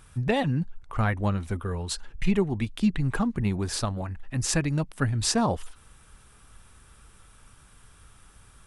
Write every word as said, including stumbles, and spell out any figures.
"Then," cried one of the girls, "Peter will be keeping company with someone and setting up for himself."